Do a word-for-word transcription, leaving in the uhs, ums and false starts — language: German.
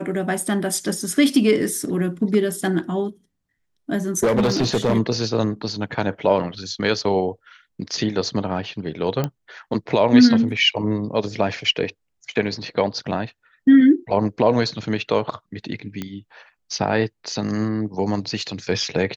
oder weiß dann, dass das das Richtige ist oder probiere das dann aus. Weil sonst Ja, aber das ist ja dann, das ist dann, das ist dann keine Planung. Das ist mehr so ein Ziel, das man erreichen will, oder? Und Planung mhm. ist dann für mich schon, oder vielleicht verstehe ich, verstehen wir es nicht ganz gleich. Mhm. Planung, Planung ist dann für mich doch mit irgendwie Zeiten, wo man sich dann festlegt,